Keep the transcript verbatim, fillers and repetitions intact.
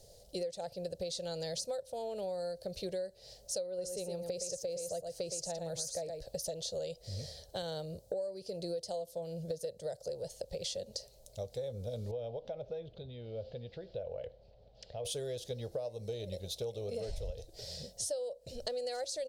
either talking to the patient on their smartphone or computer. So really, really seeing, seeing them face-to-face, like, like FaceTime, FaceTime or Skype, Skype essentially. Mm-hmm. Um, or we can do a telephone visit directly with the patient. Okay, and, and uh, what kind of things can you uh, can you treat that way? How serious can your problem be, and you can still do it yeah. virtually? So, I mean, there are certain